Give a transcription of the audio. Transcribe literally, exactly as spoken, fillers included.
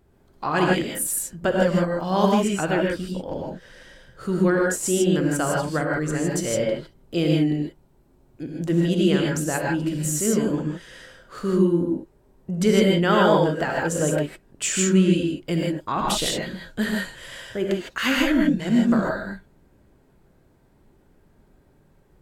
audience, but there were all these other people who weren't seeing themselves represented in the mediums that we consume, who didn't know that that was like truly an, an option. Like, I remember